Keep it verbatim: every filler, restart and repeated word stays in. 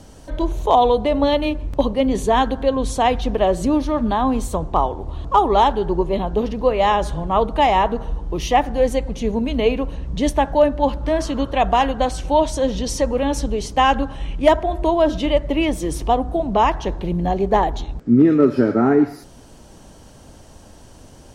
Follow the Money, organizado pelo site Brasil Jornal em São Paulo. Ao lado do governador de Goiás, Ronaldo Caiado, o chefe do Executivo Mineiro destacou a importância do trabalho das forças de segurança do Estado e apontou as diretrizes para o combate à criminalidade. Minas Gerais